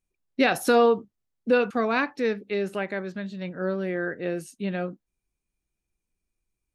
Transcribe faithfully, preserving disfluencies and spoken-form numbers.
Yeah. So the proactive is, like I was mentioning earlier, is, you know,